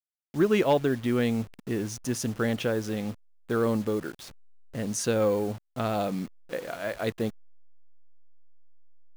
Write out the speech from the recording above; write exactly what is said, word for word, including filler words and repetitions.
really all they're doing is disenfranchising their own voters. And so um, I, I think